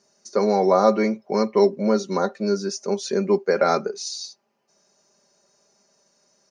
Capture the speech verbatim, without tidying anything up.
estão ao lado enquanto algumas máquinas estão sendo operadas.